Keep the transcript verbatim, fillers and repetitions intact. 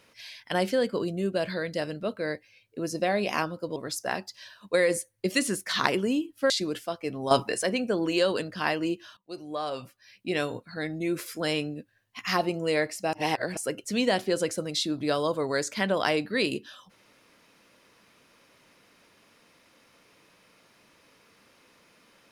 And I feel like what we knew about her and Devin Booker, it was a very amicable respect. Whereas if this is Kylie, first, she would fucking love this. I think the Leo and Kylie would love, you know, her new fling, having lyrics about her. Like, to me, that feels like something she would be all over. Whereas Kendall, I agree.